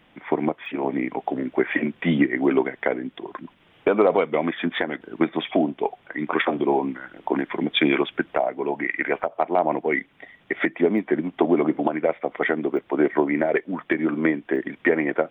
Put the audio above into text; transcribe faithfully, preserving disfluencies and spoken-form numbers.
informazioni o comunque sentire quello che accade intorno. E allora poi abbiamo messo insieme questo spunto, incrociandolo con, con le informazioni dello spettacolo, che in realtà parlavano poi effettivamente di tutto quello che l'umanità sta facendo per poter rovinare ulteriormente il pianeta,